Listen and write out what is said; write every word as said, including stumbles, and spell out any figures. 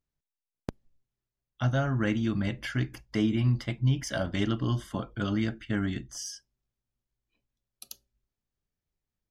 Other radiometric dating techniques are available for earlier periods.